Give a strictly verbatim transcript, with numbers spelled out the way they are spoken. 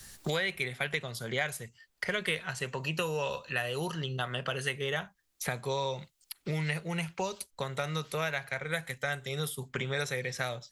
puede que le falte consolidarse. Creo que hace poquito hubo la de Hurlingham, me parece que era, sacó un, un spot contando todas las carreras que estaban teniendo sus primeros egresados.